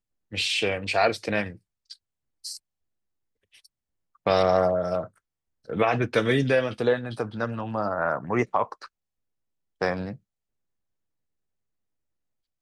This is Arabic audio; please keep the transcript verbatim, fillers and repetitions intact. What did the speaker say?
مش مش عارف تنام. ف بعد التمرين دايما تلاقي ان انت بتنام نومه مريحه اكتر. فاهمني؟